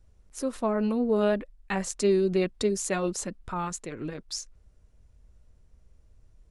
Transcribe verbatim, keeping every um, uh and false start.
So far no word as to their two selves had passed their lips.